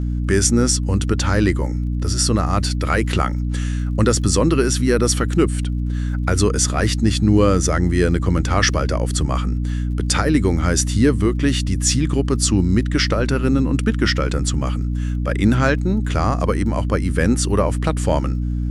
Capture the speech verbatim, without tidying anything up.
Business und Beteiligung. Das ist so eine Art Dreiklang. Und das Besondere ist, wie er das verknüpft. Also es reicht nicht nur, sagen wir, eine Kommentarspalte aufzumachen. Beteiligung heißt hier wirklich, die Zielgruppe zu Mitgestalterinnen und Mitgestaltern zu machen. Bei Inhalten, klar, aber eben auch bei Events oder auf Plattformen.